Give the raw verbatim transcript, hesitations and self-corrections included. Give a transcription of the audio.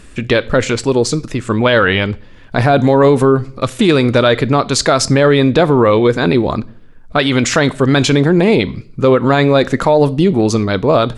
should get precious little sympathy from Larry, and I had, moreover, a feeling that I could not discuss Marion Devereaux with anyone. I even shrank from mentioning her name, though it rang like the call of bugles in my blood.